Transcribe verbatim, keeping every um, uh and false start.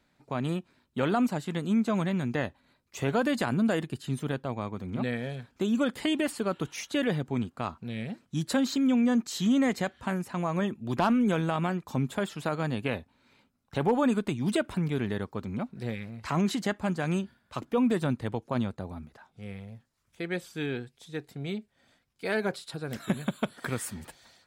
관이 열람 사실은 인정을 했는데 죄가 되지 않는다 이렇게 진술했다고 하거든요. 네. 근데 이걸 케이비에스가 또 취재를 해보니까 네. 이천십육 년 지인의 재판 상황을 무담 열람한 검찰 수사관에게 대법원이 그때 유죄 판결을 내렸거든요. 네. 당시 재판장이 박병대 전 대법관이었다고 합니다. 예. 케이비에스 취재팀이 깨알같이 찾아냈군요. 그렇습니다.